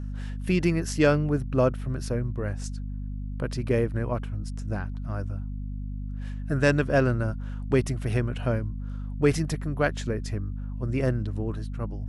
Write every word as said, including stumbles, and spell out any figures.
feeding its young with blood from its own breast, but he gave no utterance to that either. And then of Eleanor, waiting for him at home, waiting to congratulate him on the end of all his trouble.